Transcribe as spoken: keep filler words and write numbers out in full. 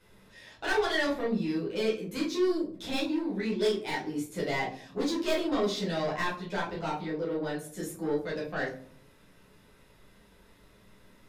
But I want to know from you, it, did you, can you relate at least to that? Would you get emotional after dropping off your little ones to school for the first